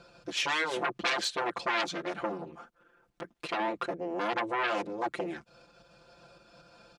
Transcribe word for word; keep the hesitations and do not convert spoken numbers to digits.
The shoes were placed in a closet at home, but Carol could not avoid looking at them.